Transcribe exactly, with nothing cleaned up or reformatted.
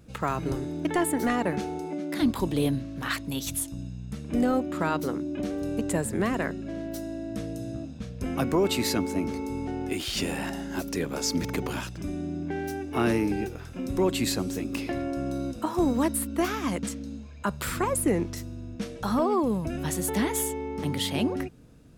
problem. It doesn't matter. Kein Problem, macht nichts. No problem. It doesn't matter. I brought you something. Ich äh, hab dir was mitgebracht. I brought you something. Oh, what's that? A present. Oh, was ist das? Ein Geschenk?